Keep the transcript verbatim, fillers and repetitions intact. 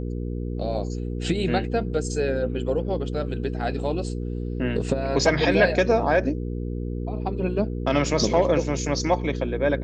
اه، في امم. مكتب بس آه، مش بروحه، بشتغل من البيت عادي خالص. امم فالحمد وسامحين لله لك يعني. كده عادي؟ آه الحمد لله. انا مش ما مسموح بقاش مش مش مسموح لي، خلي بالك.